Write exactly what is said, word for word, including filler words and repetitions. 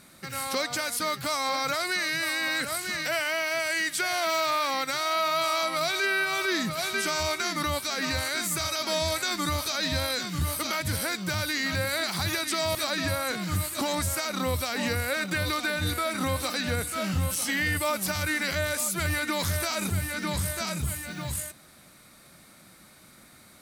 تو کس و کارمی ای جانم علی علی جانم رقیه سربانم رقیه مدح دلیل هیجان رقیه کوثر رقیه دل و دل بر رقیه زیباترین اسم یه دختر